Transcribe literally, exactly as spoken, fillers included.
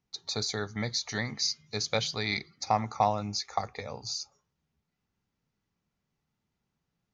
to serve mixed drinks, especially Tom Collins cocktails.